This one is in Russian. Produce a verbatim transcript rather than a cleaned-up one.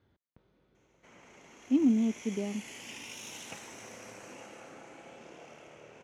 И мне тебя.